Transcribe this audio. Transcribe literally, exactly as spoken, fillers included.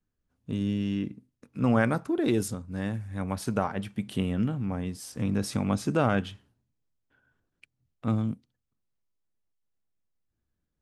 E não é natureza, né? É uma cidade pequena, mas ainda assim é uma cidade. Ahn,